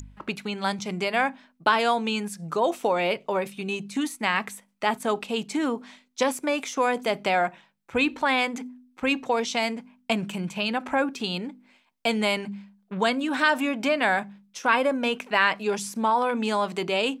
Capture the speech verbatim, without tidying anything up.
between lunch and dinner, by all means go for it. Or if you need two snacks, that's okay too. Just make sure that they're pre-planned, pre-portioned, and contain a protein. And then when you have your dinner, try to make that your smaller meal of the day